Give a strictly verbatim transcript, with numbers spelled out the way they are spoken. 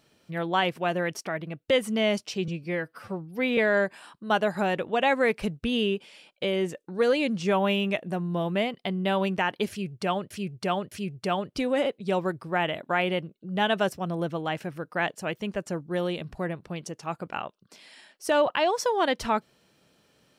in your life, whether it's starting a business, changing your career, motherhood, whatever it could be, is really enjoying the moment and knowing that if you don't, if you don't, if you don't do it, you'll regret it, right? And none of us want to live a life of regret. So I think that's a really important point to talk about. So I also want to talk